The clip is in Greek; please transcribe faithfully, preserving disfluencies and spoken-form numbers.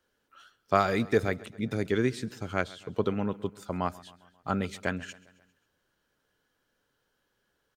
Θα, είτε, θα, είτε θα κερδίσεις είτε θα χάσεις. Οπότε μόνο τότε θα μάθεις αν έχεις κάνει